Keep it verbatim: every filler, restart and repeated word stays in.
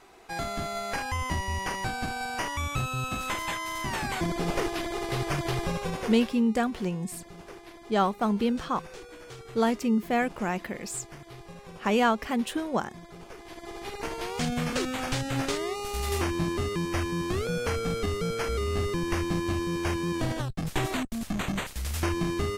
Making dumplings 要放鞭炮 Lighting firecrackers 还要看春晚。